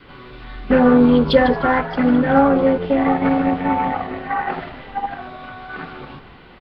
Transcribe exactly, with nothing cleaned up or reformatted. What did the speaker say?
No, you just got to know you can.